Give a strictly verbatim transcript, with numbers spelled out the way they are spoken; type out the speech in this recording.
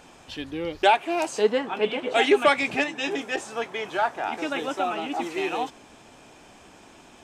Should do it. Jackass? They did. I mean, they did. Are you fucking kidding? They think this is like being Jackass. You can like look on my YouTube channel.